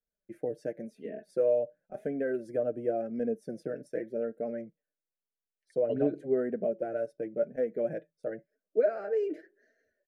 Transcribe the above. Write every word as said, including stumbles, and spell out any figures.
before seconds here. Yeah. So I think there's gonna be uh, minutes in certain stages that are coming. So I'm I'll not too worried about that aspect. But hey, go ahead. Sorry. Well, I mean,